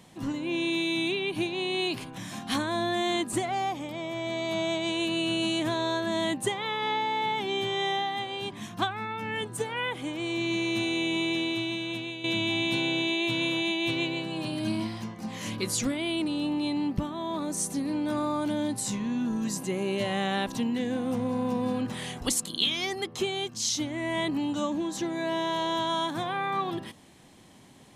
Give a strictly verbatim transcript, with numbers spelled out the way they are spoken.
Bleak holiday, holiday, holiday. It's raining in Boston on a Tuesday afternoon. Whiskey in the kitchen goes round.